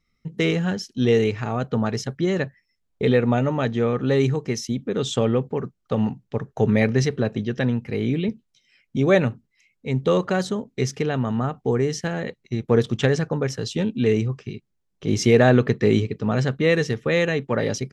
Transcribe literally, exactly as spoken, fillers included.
lentejas le dejaba tomar esa piedra. El hermano mayor le dijo que sí, pero solo por, tom- por comer de ese platillo tan increíble. Y bueno, en todo caso, es que la mamá por esa, eh, por escuchar esa conversación, le dijo que, que hiciera lo que te dije, que tomara esa piedra, se fuera y por allá se